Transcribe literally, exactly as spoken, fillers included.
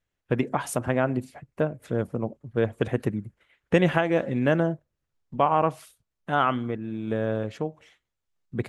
فدي احسن حاجه عندي في حته في في نق- في في الحته دي, دي. تاني حاجه ان انا بعرف اعمل آه، شغل